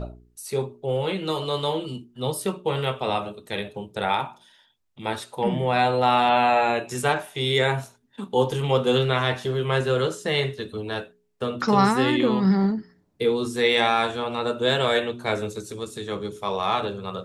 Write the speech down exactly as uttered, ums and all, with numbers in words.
se opõe, não, não, não, não se opõe não é a palavra que eu quero encontrar, mas como Hum. ela desafia outros modelos narrativos mais eurocêntricos, né? Tanto que eu usei Claro, o, aham. eu usei a jornada do herói no caso, não sei se você já ouviu falar da jornada